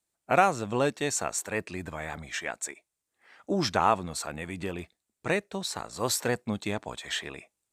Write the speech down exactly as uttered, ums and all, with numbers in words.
Raz v lete sa stretli dvaja myšiaci. Už dávno sa nevideli, preto sa zo stretnutia potešili.